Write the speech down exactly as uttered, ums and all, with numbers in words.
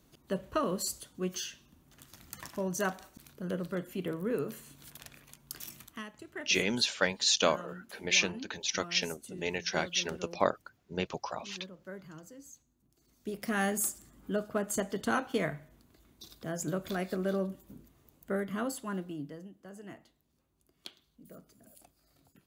The post, which holds up the Little Bird Feeder roof, had two purposes. James Frank Starr um, commissioned the construction of the main attraction of the park, Maplecroft. Little birdhouses, because look what's at the top here. Does look like a little birdhouse wannabe, doesn't doesn't it? We built